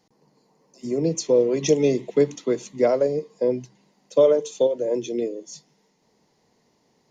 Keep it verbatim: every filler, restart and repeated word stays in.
The units were originally equipped with galley and toilet for the engineers.